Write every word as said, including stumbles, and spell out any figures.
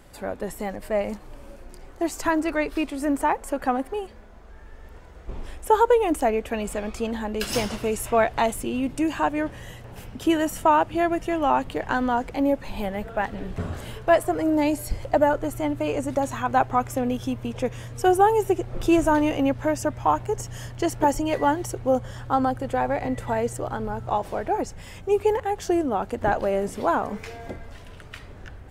throughout the Santa Fe. There's tons of great features inside, so come with me. So helping you inside your twenty seventeen Hyundai Santa Fe Sport S E, you do have your keyless fob here with your lock, your unlock, and your panic button. But something nice about this Santa Fe is it does have that proximity key feature. So as long as the key is on you in your purse or pockets, just pressing it once will unlock the driver and twice will unlock all four doors. And you can actually lock it that way as well.